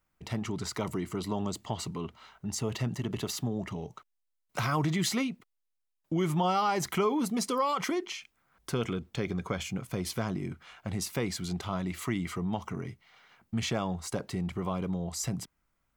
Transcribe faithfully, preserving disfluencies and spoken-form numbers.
potential discovery for as long as possible, and so attempted a bit of small talk. "How did you sleep?" "With my eyes closed, Mister Artridge?" Turtle had taken the question at face value, and his face was entirely free from mockery. Michelle stepped in to provide a more sensible